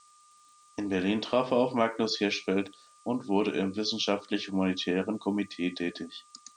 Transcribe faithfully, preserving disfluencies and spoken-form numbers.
In Berlin traf er auf Magnus Hirschfeld und wurde im Wissenschaftlich-Humanitären Komitee tätig.